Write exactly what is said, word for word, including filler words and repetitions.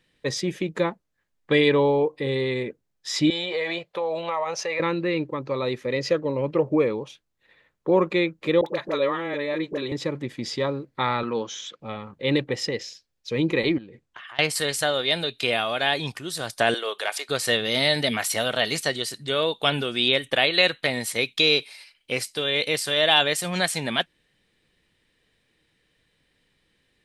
específica, pero eh, sí he visto un avance grande en cuanto a la diferencia con los otros juegos, porque creo que hasta le van a agregar inteligencia artificial a los ah, N P Cs. Eso es increíble. Ah, eso he estado viendo que ahora incluso hasta los gráficos se ven demasiado realistas. Yo, yo cuando vi el tráiler pensé que esto, e- eso era a veces una cinemática.